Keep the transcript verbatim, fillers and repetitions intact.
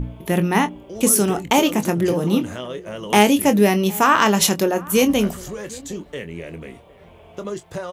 Per me, che sono Erika Tabloni, Erika due anni fa ha lasciato l'azienda in